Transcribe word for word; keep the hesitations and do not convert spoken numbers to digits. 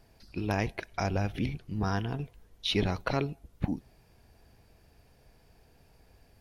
like Alavil, Manal, Chirakkal, Put.